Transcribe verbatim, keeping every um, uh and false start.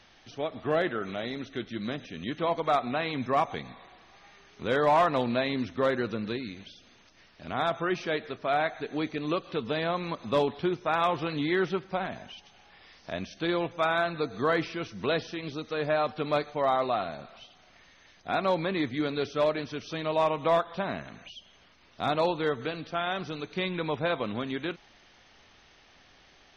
Just what greater names could you mention? You talk about name dropping. There are no names greater than these. And I appreciate the fact that we can look to them, though two thousand years have passed, and still find the gracious blessings that they have to make for our lives. I know many of you in this audience have seen a lot of dark times. I know there have been times in the kingdom of heaven when you did